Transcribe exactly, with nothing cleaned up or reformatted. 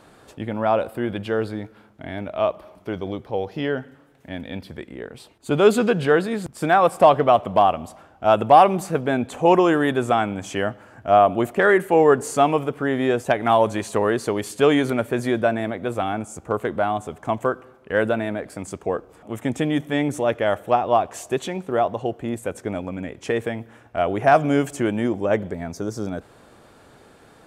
You can route it through the jersey and up through the loophole here and into the ears. So those are the jerseys. So now let's talk about the bottoms. Uh, the bottoms have been totally redesigned this year. Um, we've carried forward some of the previous technology stories, so we still use an physiodynamic design. It's the perfect balance of comfort, aerodynamics, and support. We've continued things like our flat lock stitching throughout the whole piece. That's going to eliminate chafing. Uh, we have moved to a new leg band, so this is an